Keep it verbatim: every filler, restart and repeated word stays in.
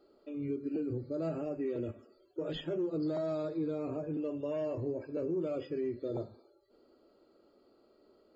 من يضلله فلا هادي له وأشهد أن لا إله إلا الله وحده لا شريك له